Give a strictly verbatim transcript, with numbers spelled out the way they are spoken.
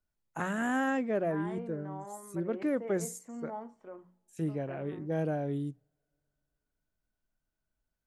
Ah, Ay, Garavito. no, Sí, hombre, porque ese es pues un monstruo, sí, Garabi- totalmente. Garavito.